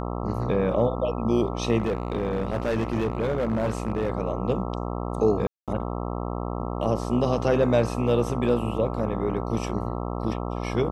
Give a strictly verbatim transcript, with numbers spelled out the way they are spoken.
Hı hı. Ee, ama ben bu şeyde e, Hatay'daki depreme ben Mersin'de yakalandım. Oo. Ee, aslında Hatay'la Mersin'in arası biraz uzak. Hani böyle kuş Hı hı. kuş uçuşu.